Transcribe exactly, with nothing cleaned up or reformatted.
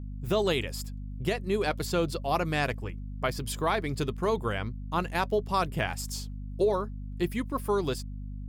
The latest. Get new episodes automatically by subscribing to the program on Apple Podcasts. Or, if you prefer listening